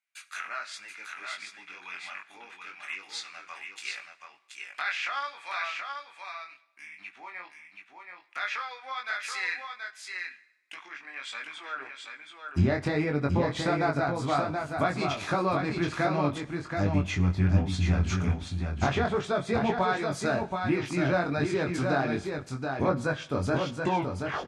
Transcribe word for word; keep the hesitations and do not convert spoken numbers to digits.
Красный, как восьмипудовая морковка, грелся на полке. Пошел вон! Пошел вон! Не понял? Не понял? Пошел вон отсель! Вон отсель! Так вы ж меня сами звали, сами звали. Я тебя, Ирода, полчаса назад звал. Водички холодной прискануть. Обидчиво отвернулся дядюшка. А сейчас уж совсем упарился. Лишний жар на сердце давит. Вот за что, за что, за что.